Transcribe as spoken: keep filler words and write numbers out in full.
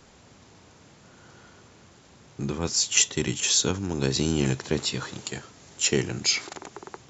двадцать четыре часа в магазине электротехники челлендж